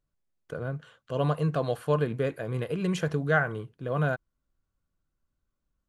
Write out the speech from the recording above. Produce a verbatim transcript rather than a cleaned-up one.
تمام. طالما انت موفر لي البيئه الامنه اللي مش هتوجعني لو انا